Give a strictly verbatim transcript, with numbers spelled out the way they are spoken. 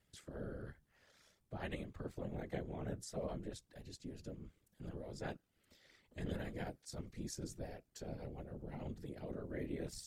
for binding and purfling like I wanted, so I'm just I just used them in the rosette. And then I got some pieces that uh, went around the outer radius